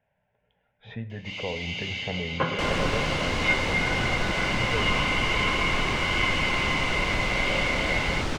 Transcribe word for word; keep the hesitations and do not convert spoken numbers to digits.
Si dedicò intensamente alla lotta